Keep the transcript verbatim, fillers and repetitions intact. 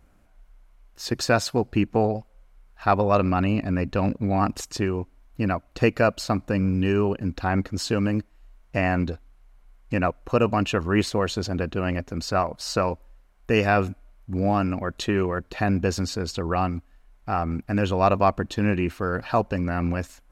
successful people have a lot of money and they don't want to, you know, take up something new and time consuming and, you know, put a bunch of resources into doing it themselves. So they have one or two or ten businesses to run. Um, and there's a lot of opportunity for helping them with